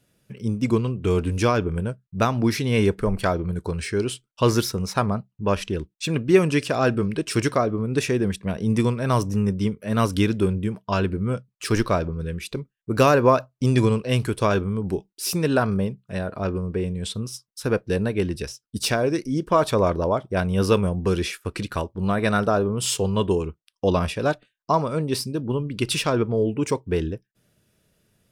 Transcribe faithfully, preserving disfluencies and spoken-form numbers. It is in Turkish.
Indigo'nun dördüncü albümünü, Ben Bu İşi Niye Yapıyorum Ki albümünü konuşuyoruz. Hazırsanız hemen başlayalım. Şimdi bir önceki albümde, çocuk albümünde şey demiştim, yani Indigo'nun en az dinlediğim, en az geri döndüğüm albümü çocuk albümü demiştim. Ve galiba Indigo'nun en kötü albümü bu. Sinirlenmeyin eğer albümü beğeniyorsanız, sebeplerine geleceğiz. İçeride iyi parçalar da var. Yani Yazamıyorum, Barış, Fakir Kalk, bunlar genelde albümün sonuna doğru olan şeyler. Ama öncesinde bunun bir geçiş albümü olduğu çok belli.